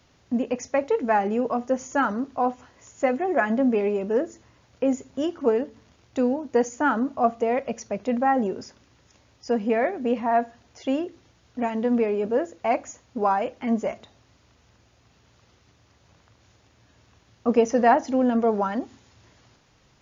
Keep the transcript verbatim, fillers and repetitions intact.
the expected value of the sum of several random variables is equal to the sum of their expected values. So here we have three random variables x, y and z. Okay, so that's rule number one.